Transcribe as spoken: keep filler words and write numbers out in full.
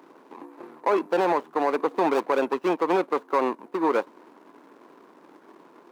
Hoy tenemos, como de costumbre, cuarenta y cinco minutos con figuras.